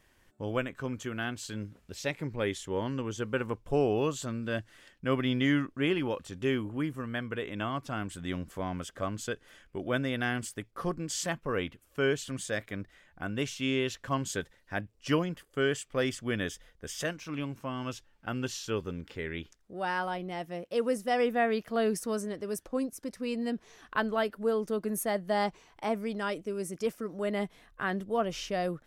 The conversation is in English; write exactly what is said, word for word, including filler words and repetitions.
Well, when it come to announcing the second place one, there was a bit of a pause and uh, nobody knew really what to do. We've remembered it in our times of the Young Farmers concert, but when they announced they couldn't separate first from second, and this year's concert had joint first place winners, the Central Young Farmers and the Southern Kirry. Well, I never. It was very, very close, wasn't it? There was points between them, and like Will Duggan said there, every night there was a different winner, and what a show.